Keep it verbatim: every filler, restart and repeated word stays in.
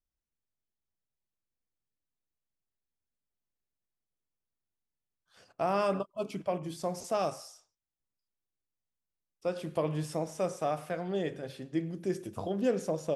Ah non, toi, tu parles du sans sas. Ça, tu parles du sans sas, ça a fermé. Putain, je suis dégoûté, c'était trop bien le sans sas.